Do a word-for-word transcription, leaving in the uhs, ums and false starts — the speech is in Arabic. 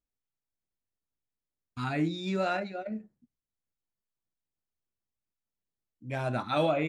ايوه ايوه ايوه. جدع هو ايه.